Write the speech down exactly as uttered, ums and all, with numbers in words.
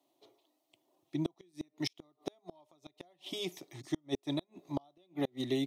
bin dokuz yüz yetmiş dörtte muhafazakar Heath hükümetinin maden greviyle